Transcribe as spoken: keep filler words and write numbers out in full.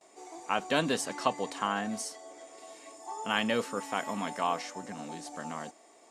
I've done this a couple times, and I know for a fact, oh my gosh, we're gonna lose Bernard.